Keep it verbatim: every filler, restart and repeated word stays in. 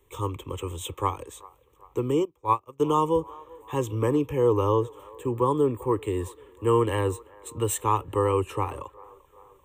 come to much of a surprise. The main plot of the novel has many parallels to a well-known court case known as the Scottsboro Trial.